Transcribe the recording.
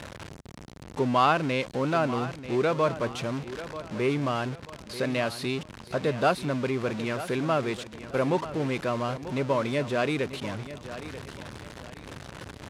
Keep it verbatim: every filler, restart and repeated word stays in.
ਕੁਮਾਰ ਨੇ ਉਨ੍ਹਾਂ ਨੂੰ ਪੂਰਬ ਔਰ ਪੱਛਮ, ਬੇਈਮਾਨ, ਸੰਨਿਆਸੀ ਅਤੇ ਦਸ ਨੰਬਰੀ ਵਰਗੀਆਂ ਫਿਲਮਾਂ ਵਿੱਚ ਪ੍ਰਮੁੱਖ ਭੂਮਿਕਾਵਾਂ ਨਿਭਾਉਣੀਆਂ ਜਾਰੀ ਰੱਖੀਆਂ।